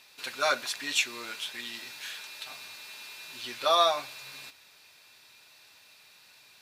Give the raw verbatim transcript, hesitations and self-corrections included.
Тогда обеспечивают и там, еда,